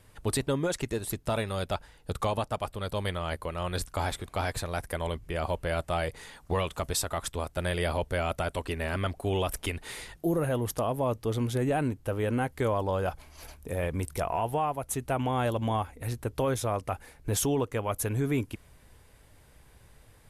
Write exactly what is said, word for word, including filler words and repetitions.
Mutta sitten on myöskin tietysti tarinoita, jotka ovat tapahtuneet omina aikoina. On ne sitten kahdeksankymmentäkahdeksan lätkän olympiahopeaa tai World Cupissa kaksituhattaneljä hopeaa tai toki ne M M-kullatkin. Urheilusta avautuu semmoisia jännittäviä näköaloja, mitkä avaavat sitä maailmaa ja sitten toisaalta ne sulkevat sen hyvinkin